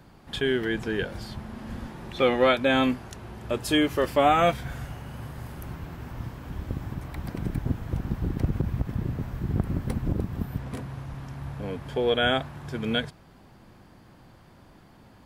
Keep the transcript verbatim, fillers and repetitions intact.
Two reads a yes. So we'll write down a two for five. We'll pull it out to the next.